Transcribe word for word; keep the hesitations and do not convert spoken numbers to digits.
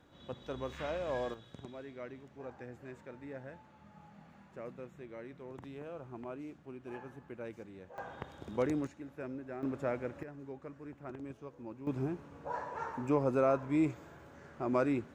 पत्थर बरसा है और हमारी गाड़ी को पूरा तहस नहस कर दिया है। चारों तरफ से गाड़ी तोड़ दी है और हमारी पूरी तरीके से पिटाई करी है। बड़ी मुश्किल से हमने जान बचा करके हम गोकलपुरी थाने में इस वक्त मौजूद हैं। जो हजरात भी हमारी